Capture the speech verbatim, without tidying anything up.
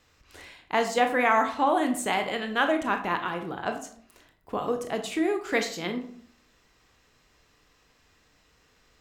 As Jeffrey R. Holland said in another talk that I loved, quote, a true Christian